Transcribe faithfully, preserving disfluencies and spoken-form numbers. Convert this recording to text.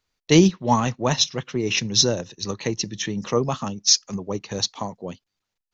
Dee Why West Recreation Reserve is located between Cromer Heights and the Wakehurst Parkway.